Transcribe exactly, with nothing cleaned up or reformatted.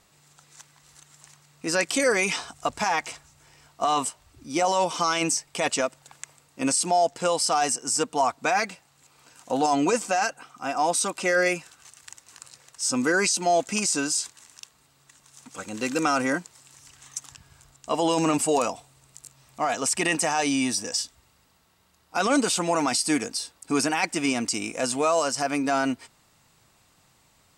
is I carry a pack of yellow Heinz ketchup in a small pill size Ziploc bag. Along with that, I also carry some very small pieces, if I can dig them out here, of aluminum foil. Alright, let's get into how you use this. I learned this from one of my students, who is an active E M T, as well as having done